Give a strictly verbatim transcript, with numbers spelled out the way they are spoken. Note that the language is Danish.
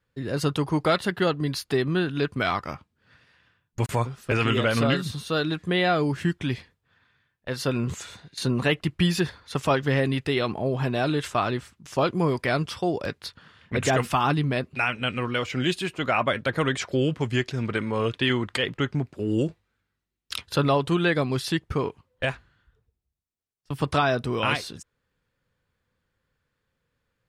Altså, du kunne godt have gjort min stemme lidt mørkere. Hvorfor? Fordi, altså, vil du være anonym? Så, så er lidt mere uhyggelig. Altså, sådan, sådan en rigtig bisse, så folk vil have en idé om, åh, oh, han er lidt farlig. Folk må jo gerne tro, at, at jeg er en farlig mand. Nej, når, når du laver journalistisk stykke arbejde, der kan du ikke skrue på virkeligheden på den måde. Det er jo et greb, du ikke må bruge. Så når du lægger musik på, ja, så fordrejer du Nej. også...